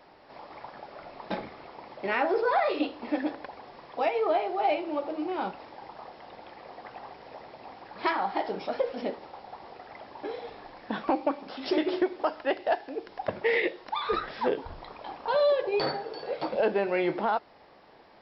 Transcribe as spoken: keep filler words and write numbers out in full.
And I was right. Way, way, way more than enough. Wow, that's impressive. What did you put in? Oh, dear. And then when you pop